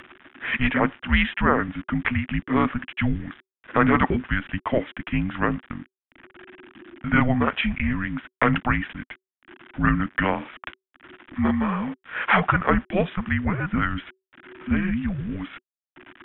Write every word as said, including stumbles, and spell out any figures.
It had three strands of completely perfect jewels, and had obviously cost a king's ransom. There were matching earrings and bracelet. Rona gasped. Mama, how can I possibly wear those? They're yours.